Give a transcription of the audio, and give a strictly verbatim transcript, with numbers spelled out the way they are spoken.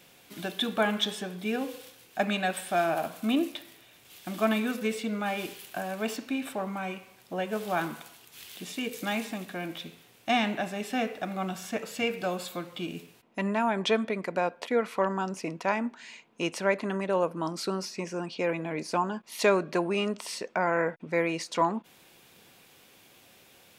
the two branches of dill, I mean of uh, mint. I'm gonna use this in my uh, recipe for my leg of lamb. You see, it's nice and crunchy. And as I said, I'm gonna sa save those for tea. And now I'm jumping about three or four months in time. It's right in the middle of monsoon season here in Arizona, so the winds are very strong.